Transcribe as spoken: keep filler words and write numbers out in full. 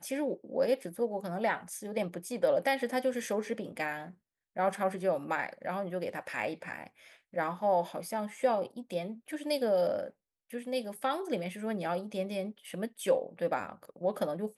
其实我我也只做过可能两次，有点不记得了。但是它就是手指饼干，然后超市就有卖，然后你就给它排一排，然后好像需要一点，就是那个就是那个方子里面是说你要一点点什么酒，对吧？我可能就